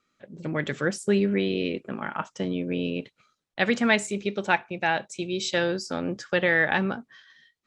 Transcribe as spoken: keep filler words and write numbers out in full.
The more diversely you read, the more often you read. Every time I see people talking about T V shows on Twitter, I'm